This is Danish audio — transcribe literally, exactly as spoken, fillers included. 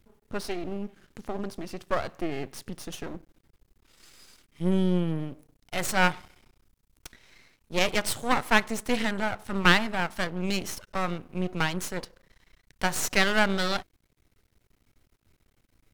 på scenen, performancemæssigt, for at det er et Spitze-show? Hmm, altså, ja, jeg tror faktisk, det handler for mig i hvert fald mest om mit mindset. Der skal være med,